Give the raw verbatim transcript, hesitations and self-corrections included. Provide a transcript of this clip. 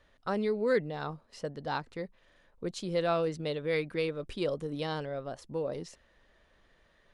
"On your word, now," said the doctor, which he had always made a very grave appeal to the honor of us boys.